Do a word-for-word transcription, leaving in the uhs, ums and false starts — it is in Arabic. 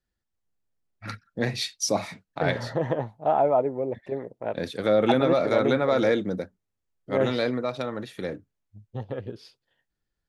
ماشي صح، عايش. اه عيب عليك، بقول لك كيمياء ما- ماشي، غير انا لنا ماليش بقى في غير العلوم لنا بقى خالص. العلم ده. غير لنا ماشي. العلم ده عشان انا ماليش في العلم. ماشي.